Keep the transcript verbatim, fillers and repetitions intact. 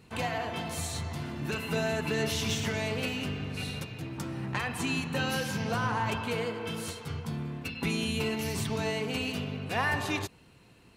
Gets the further she strays, and he doesn't like it being this way, and she